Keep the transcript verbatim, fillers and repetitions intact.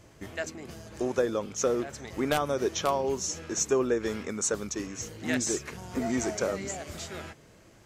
That's me. All day long. So That's me. we now know that Charles is still living in the seventies. Yes. Music, in music terms. Yeah, yeah, for sure.